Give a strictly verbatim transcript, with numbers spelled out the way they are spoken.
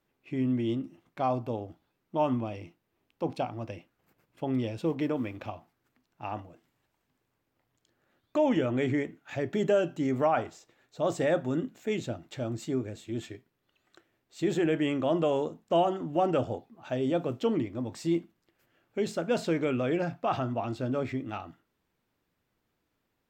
勸勉、教導、安慰、督責我哋。奉耶穌基督名求，阿門。羔羊嘅血係 Peter de Vries 所寫一本非常暢銷嘅小說。小說裏邊講到 Don Vanderhoef 係一個中年嘅牧師，佢十一歲嘅女咧不幸患上咗血癌。